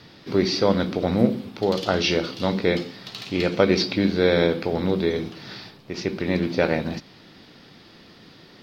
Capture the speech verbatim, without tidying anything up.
positionne pour nous pour agir. Donc euh, il n'y a pas d'excuse pour nous de, de se plaindre du terrain.